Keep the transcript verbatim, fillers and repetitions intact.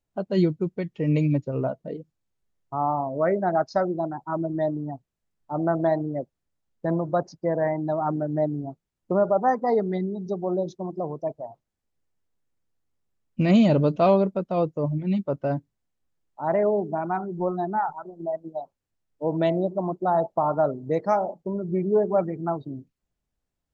था, यूट्यूब पे ट्रेंडिंग में चल रहा था ये। हाँ वही ना, अच्छा भी गाना है, I'm a maniac, I'm a maniac, तेनू बच के रहे न, I'm a maniac। तुम्हें पता है क्या ये मैनियक जो बोल रहे हैं इसका मतलब होता क्या है? नहीं यार, बताओ, अगर पता हो तो, हमें नहीं पता है। अरे वो गाना में बोल रहे हैं ना, I'm a maniac, वो मैनियक का मतलब है पागल। देखा तुमने वीडियो, एक बार देखना उसमें।